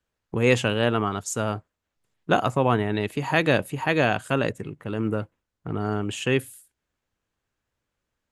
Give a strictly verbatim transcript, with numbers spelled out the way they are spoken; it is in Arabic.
وهي شغالة مع نفسها. لا طبعا، يعني في حاجة في حاجة خلقت الكلام ده. انا مش شايف.